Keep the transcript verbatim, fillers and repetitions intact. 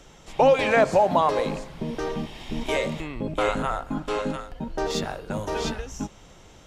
Boile po mami. Yeah. Uh-huh. Uh-huh. Shalom.